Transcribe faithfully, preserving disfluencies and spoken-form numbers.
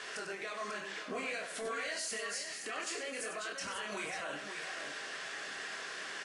to the government. We, uh, for instance, don't you think it's about time we had a